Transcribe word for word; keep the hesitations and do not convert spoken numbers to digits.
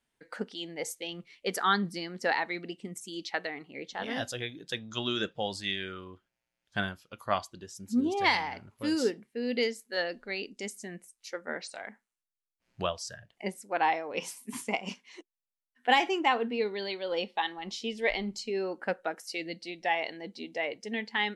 cooking this thing. It's on Zoom, so everybody can see each other and hear each other. Yeah, it's like a it's like glue that pulls you kind of across the distances. Yeah, food. Food is the great distance traverser. Well said. It's what I always say. But I think that would be a really, really fun one. She's written two cookbooks too, The Dude Diet and The Dude Diet Dinner Time.